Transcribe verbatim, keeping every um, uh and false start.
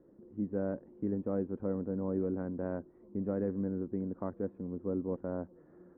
he's uh, he'll enjoy his retirement. I know he will, and uh, he enjoyed every minute of being in the Cork dressing room as well. But uh,